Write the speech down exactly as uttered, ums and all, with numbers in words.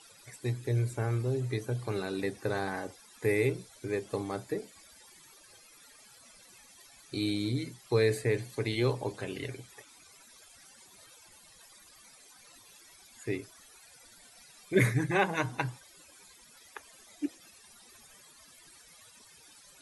Estoy pensando, empieza con la letra T de tomate. Y puede ser frío o caliente. Sí.